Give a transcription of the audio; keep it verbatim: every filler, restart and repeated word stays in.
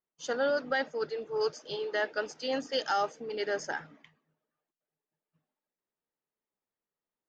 Charleroi by fourteen votes in the constituency of Minnedosa.